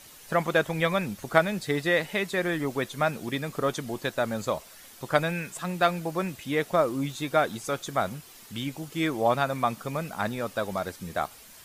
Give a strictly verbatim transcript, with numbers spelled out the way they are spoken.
트럼프 대통령은 북한은 제재 해제를 요구했지만 우리는 그러지 못했다면서 북한은 상당 부분 비핵화 의지가 있었지만 미국이 원하는 만큼은 아니었다고 말했습니다.